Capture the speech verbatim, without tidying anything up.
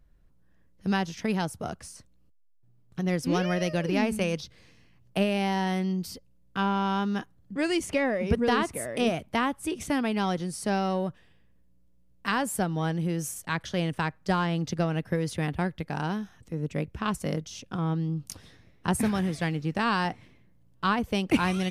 the Magic Treehouse books. And there's one mm. where they go to the Ice Age. And um really scary. But really that's scary. it. That's the extent of my knowledge. And so as someone who's actually in fact dying to go on a cruise to Antarctica through the Drake Passage, um, as someone who's trying to do that, I think I'm gonna